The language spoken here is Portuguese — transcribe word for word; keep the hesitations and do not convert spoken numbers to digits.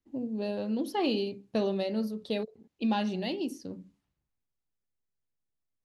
Eu não sei, pelo menos o que eu imagino é isso.